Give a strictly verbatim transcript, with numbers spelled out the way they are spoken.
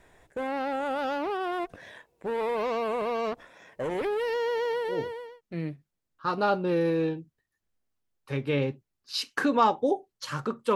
음. 하나는 되게 시큼하고 자극적